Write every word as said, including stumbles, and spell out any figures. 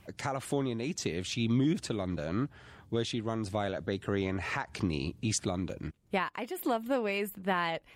a California native. She moved to London, where she runs Violet Bakery in Hackney, East London. Yeah, I just love the ways that